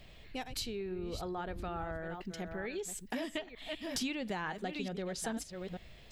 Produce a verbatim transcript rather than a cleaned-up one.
yeah, to a lot of our contemporaries. Due to that, like, you know, there were some